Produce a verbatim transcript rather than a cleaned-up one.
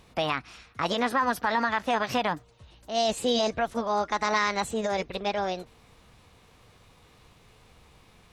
Europea. Allí nos vamos, Paloma García Ovejero. Eh, sí, el prófugo catalán ha sido el primero en